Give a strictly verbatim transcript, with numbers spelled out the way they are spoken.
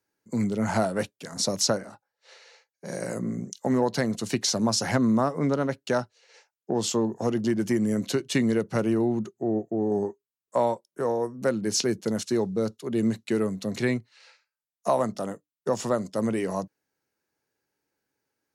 under den här veckan så att säga. Eh, om jag har tänkt att fixa massa hemma under en vecka och så har det glidit in i en ty- tyngre period och, och ja, jag är väldigt sliten efter jobbet och det är mycket runt omkring. Ja, vänta nu. Jag får vänta med det jag har.